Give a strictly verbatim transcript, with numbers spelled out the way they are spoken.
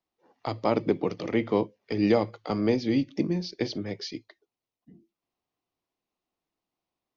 A part de Puerto Rico, el lloc amb més víctimes és Mèxic.